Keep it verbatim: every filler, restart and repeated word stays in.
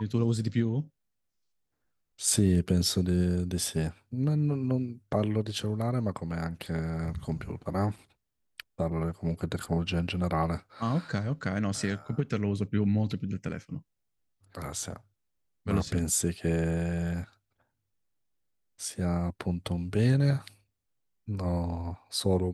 Tu lo usi di più? Sì, penso di, di sì. Non, non- non parlo di cellulare, ma come anche computer, eh. Parlo di- comunque di tecnologia in generale. Ah, ok, ok. No, sì, il computer lo uso più, molto più del telefono. Ah, sì. Quello Ma sì. pensi che sia appunto un bene? No, solo